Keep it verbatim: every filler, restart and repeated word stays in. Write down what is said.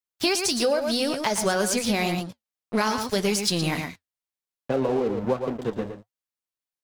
Here's to your view as well as your hearing. Ralph Withers Junior Hello and welcome to the